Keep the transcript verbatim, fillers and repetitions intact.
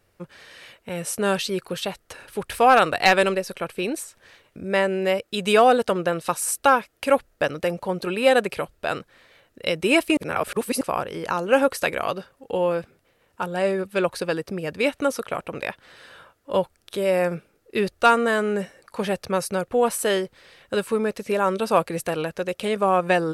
snörkikorsett fortfarande, även om det såklart finns. Men idealet om den fasta kroppen och den kontrollerade kroppen, det finns kvar i allra högsta grad. Och alla är väl också väldigt medvetna såklart om det. Och eh, utan en korsett man snör på sig, ja, då får man ju till andra saker istället. Och det kan ju vara väldigt